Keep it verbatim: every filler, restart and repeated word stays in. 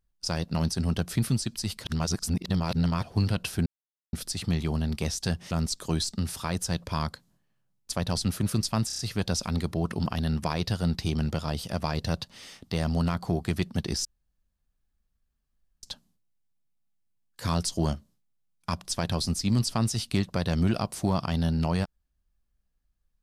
Seit neunzehnhundertfünfundsiebzig kann Masiksen hundertfünfzig Millionen Gäste, Lands größten Freizeitpark. zweitausendfünfundzwanzig wird das Angebot um einen weiteren Themenbereich erweitert, der Monaco gewidmet ist. Karlsruhe. Ab zweitausendsiebenundzwanzig gilt bei der Müllabfuhr eine neue